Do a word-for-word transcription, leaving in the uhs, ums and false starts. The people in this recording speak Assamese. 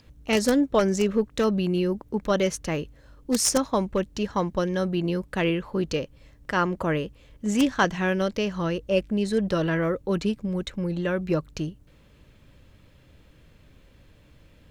এজন পঞ্জীভুক্ত বিনিয়োগ উপদেষ্টাই উচ্চ সম্পত্তি সম্পন্ন বিনিয়োগকাৰীৰ সৈতে কাম কৰে যি সাধাৰণতে হয় এক নিযুত ডলাৰৰ অধিক মুঠ মূল্যৰ ব্যক্তি।